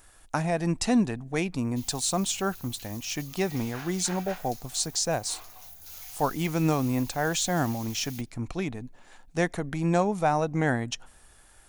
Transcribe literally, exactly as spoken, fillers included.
I had intended waiting until some circumstance should give me a reasonable hope of success, for even though the entire ceremony should be completed, there could be no valid marriage